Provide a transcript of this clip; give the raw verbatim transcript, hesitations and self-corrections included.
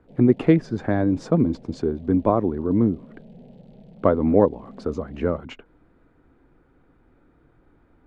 and the cases had in some instances been bodily removed, by the Morlocks as I judged.